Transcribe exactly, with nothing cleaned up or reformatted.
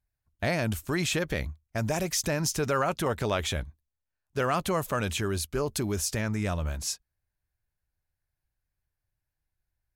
And free shipping, and that extends to their outdoor collection. Their outdoor furniture is built to withstand the elements,